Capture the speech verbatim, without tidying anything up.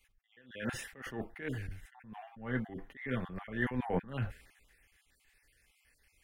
Lens for sukker, så nå må vi bort til grønne marioner.